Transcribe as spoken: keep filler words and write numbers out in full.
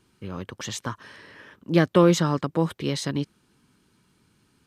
sijoituksesta, ja toisaalta pohtiessani